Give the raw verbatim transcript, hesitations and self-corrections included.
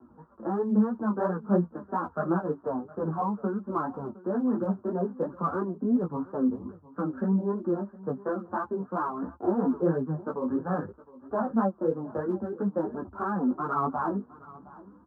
And there's no better place to shop for Mother's Day than Whole Foods Market. They're your destination for unbeatable savings, from premium gifts to show-stopping flowers and irresistible desserts. Start by saving thirty-three percent with Prime on all bodies.